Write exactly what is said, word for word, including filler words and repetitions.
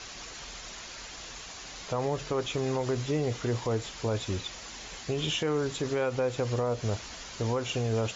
Потому что очень много денег приходится платить. Мне дешевле тебе отдать обратно и больше ни за что